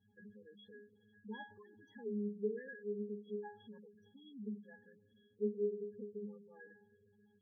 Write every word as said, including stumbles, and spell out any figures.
particular church. That's going to tell you where in the direction of obtaining these records is where you put them on guard.